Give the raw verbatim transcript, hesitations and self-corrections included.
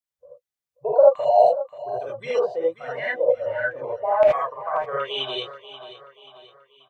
Book a call with the Real Estate Financial Planner to acquire our proprietary eighty-eight